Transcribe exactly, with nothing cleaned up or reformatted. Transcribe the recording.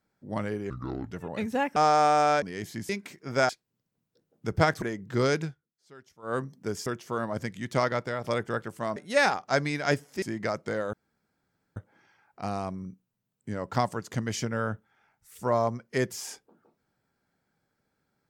one eighty and go a different way. Exactly. Uh, the A C C. I think that the Pac twelve is a good search firm. The search firm, I think Utah got their athletic director from. Yeah, I mean, I think he got their, um, you know, conference commissioner from. It's